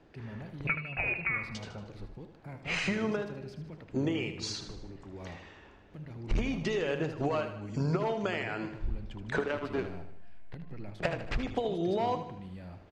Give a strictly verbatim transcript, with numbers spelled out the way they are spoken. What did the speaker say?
di mana ia menyampaikan bahwa smartphone tersebut akan human needs. He did what no man could ever do. And people love